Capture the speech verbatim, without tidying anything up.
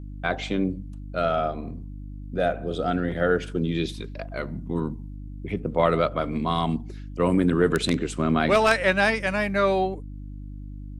action um, that was unrehearsed when you just uh, were hit the part about my mom throwing me in the river, sink or swim? I, well, I, and I and I know